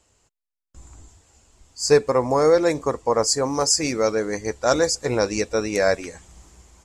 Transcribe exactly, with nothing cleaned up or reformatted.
Se promueve la incorporación masiva de vegetales en la dieta diaria.